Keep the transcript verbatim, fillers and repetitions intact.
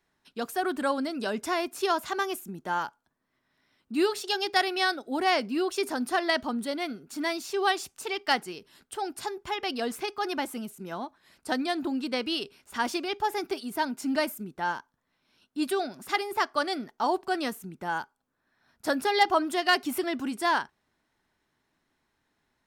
역사로 들어오는 열차에 치여 사망했습니다. 뉴욕시경에 따르면 올해 뉴욕시 전철 내 범죄는 지난 시월 십칠일까지 총 천팔백십삼 건이 발생했으며 전년 동기 대비 사십일 퍼센트 이상 증가했습니다. 이 중 살인사건은 아홉 건이었습니다. 전철 내 범죄가 기승을 부리자